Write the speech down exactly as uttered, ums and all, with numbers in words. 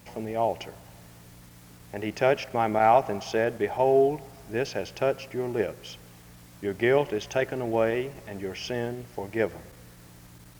from the altar. And he touched my mouth and said, Behold, this has touched your lips. Your guilt is taken away and your sin forgiven.